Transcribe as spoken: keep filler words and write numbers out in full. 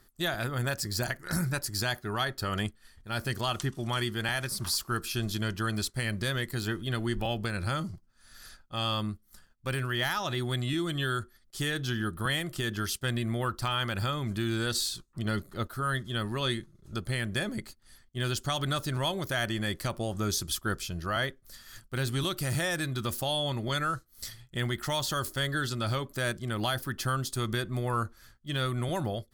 Yeah, I mean, that's exactly that's exactly right, Tony. And I think a lot of people might even added some subscriptions, you know, during this pandemic because, you know, we've all been at home. Um, but in reality, when you and your kids or your grandkids are spending more time at home due to this, you know, occurring, you know, really the pandemic, you know, there's probably nothing wrong with adding a couple of those subscriptions, right? But as we look ahead into the fall and winter, and we cross our fingers in the hope that, you know, life returns to a bit more, you know, normal,